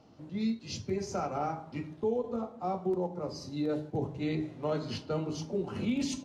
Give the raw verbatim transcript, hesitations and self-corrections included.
lhe dispensará de toda a burocracia, porque nós estamos com risco